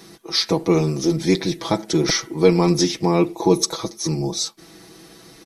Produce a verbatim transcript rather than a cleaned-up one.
Stoppeln sind wirklich praktisch, wenn man sich mal kurz kratzen muss.